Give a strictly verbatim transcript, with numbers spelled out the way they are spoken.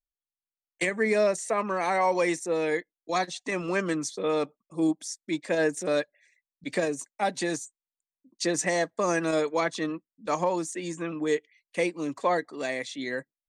every uh, summer I always uh, watch them women's uh, hoops because uh, because I just just had fun uh, watching the whole season with Caitlin Clark last year.